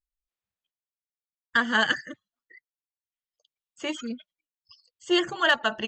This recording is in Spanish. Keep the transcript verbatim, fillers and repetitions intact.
Ajá, sí, sí. Sí, es como la paprika.